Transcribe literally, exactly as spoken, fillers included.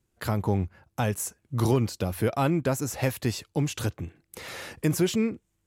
Erkrankung als Grund dafür an. Das ist heftig umstritten. Inzwischen